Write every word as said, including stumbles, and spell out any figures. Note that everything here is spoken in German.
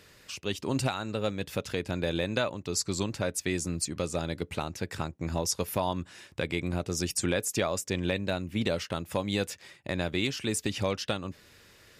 spricht unter anderem mit Vertretern der Länder und des Gesundheitswesens über seine geplante Krankenhausreform. Dagegen hatte sich zuletzt ja aus den Ländern Widerstand formiert. N R W, Schleswig-Holstein und